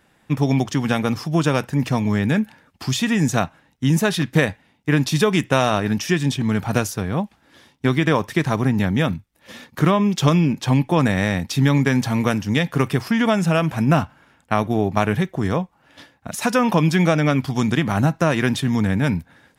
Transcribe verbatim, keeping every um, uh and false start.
보건복지부 장관 후보자 같은 경우에는 부실 인사, 인사 실패 이런 지적이 있다 이런 취재진 질문을 받았어요. 여기에 대해 어떻게 답을 했냐면 그럼 전 정권에 지명된 장관 중에 그렇게 훌륭한 사람 봤나라고 말을 했고요. 사전 검증 가능한 부분들이 많았다 이런 질문에는